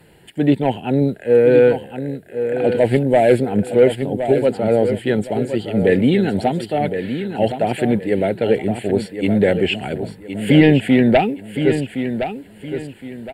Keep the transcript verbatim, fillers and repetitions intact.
will ich noch an, äh, noch an äh, darauf hinweisen, am zwölften Oktober zweitausendvierundzwanzig in Berlin, am Samstag. Auch da findet ihr weitere Infos in der Beschreibung. Vielen, vielen Dank. Vielen, vielen Dank. Vielen, vielen Dank.